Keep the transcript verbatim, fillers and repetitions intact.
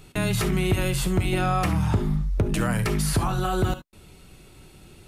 Shimmy, yeah, shimmy, yeah. Drink. Swalla la.